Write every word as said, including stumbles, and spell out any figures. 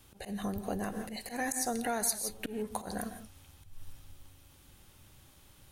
پنهان کنم. بهتر است آن را از خود دور کنم.